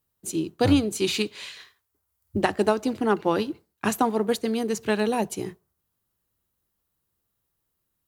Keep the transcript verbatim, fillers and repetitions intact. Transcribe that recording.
părinții și dacă dau timp înapoi, asta îmi vorbește mie despre relație.